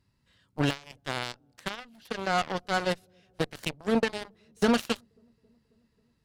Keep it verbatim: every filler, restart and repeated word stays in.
אולי את הקו של האות א' ואת החיבורים ביניהם, זה מה ש...